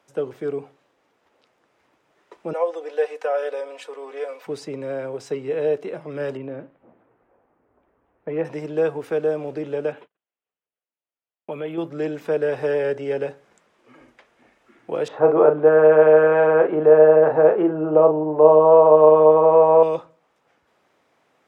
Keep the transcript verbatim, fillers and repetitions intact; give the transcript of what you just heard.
نستغفره ونعوذ بالله تعالى من شرور أنفسنا وسيئات أعمالنا، من يهده الله فلا مضل له ومن يضلل فلا هادي له، وأشهد أن لا إله إلا الله